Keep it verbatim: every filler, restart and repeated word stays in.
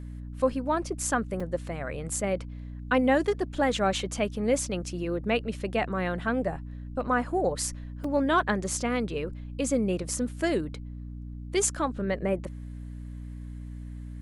For he wanted something of the fairy and said, "I know that the pleasure I should take in listening to you would make me forget my own hunger, but my horse, who will not understand you, is in need of some food." This compliment made the